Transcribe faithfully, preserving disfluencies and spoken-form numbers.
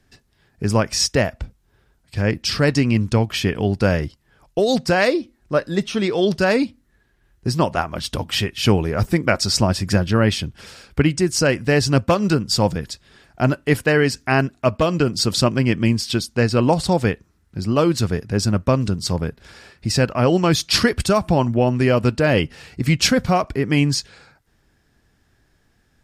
is like step, okay? Treading in dog shit all day. All day? Like literally all day? There's not that much dog shit, surely. I think that's a slight exaggeration. But he did say there's an abundance of it. And if there is an abundance of something, it means just there's a lot of it. There's loads of it. There's an abundance of it. He said, I almost tripped up on one the other day. If you trip up, it means